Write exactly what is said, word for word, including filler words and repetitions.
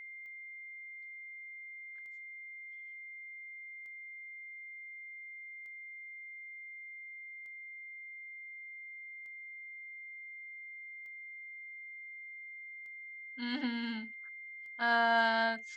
嗯哼，呃，